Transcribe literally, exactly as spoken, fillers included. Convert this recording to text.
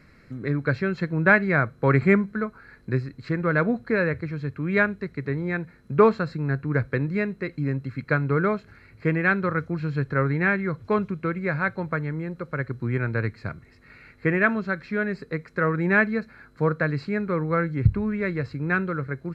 educación secundaria, por ejemplo, de, yendo a la búsqueda de aquellos estudiantes que tenían dos asignaturas pendientes, identificándolos, generando recursos extraordinarios, con tutorías, acompañamientos para que pudieran dar exámenes. Generamos acciones extraordinarias fortaleciendo a Uruguay Estudia y asignando los recursos